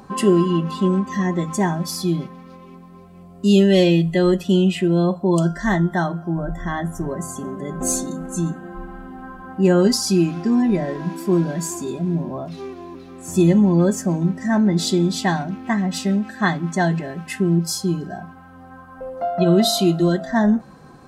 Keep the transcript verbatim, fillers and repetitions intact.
注意听他的教训，因为都听说或看到过他所行的奇迹。有许多人附了邪魔，邪魔从他们身上大声喊叫着出去了。有许多贪